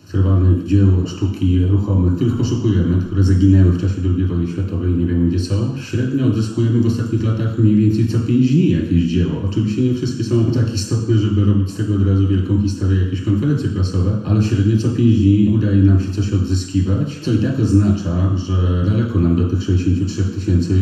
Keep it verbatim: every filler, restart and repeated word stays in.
skierowanych dzieł sztuki ruchomych, których poszukujemy, które zaginęły w czasie drugiej wojny światowej i nie wiemy gdzie są, średnio odzyskujemy w ostatnich latach mniej więcej co pięć dni jakieś dzieło. Oczywiście nie wszystkie są tak istotne, żeby robić z tego od razu wielką historię, jakieś konferencje prasowe, ale średnio co pięć dni udaje nam się coś odzyskiwać, co i tak oznacza, że daleko nam do tych sześćdziesięciu trzech tysięcy